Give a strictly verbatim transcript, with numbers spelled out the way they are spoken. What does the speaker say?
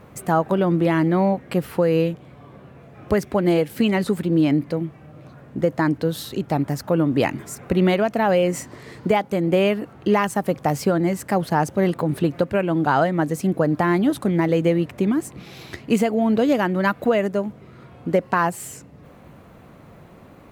Estado colombiano que fue pues poner fin al sufrimiento de tantos y tantas colombianas. Primero a través de atender las afectaciones causadas por el conflicto prolongado de más de cincuenta años con una ley de víctimas y segundo llegando a un acuerdo de paz